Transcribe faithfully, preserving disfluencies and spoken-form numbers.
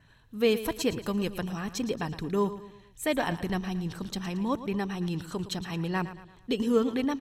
về phát triển công nghiệp văn hóa trên địa bàn thủ đô giai đoạn từ năm hai nghìn không trăm hai mươi mốt đến năm hai nghìn không trăm hai mươi lăm, định hướng đến năm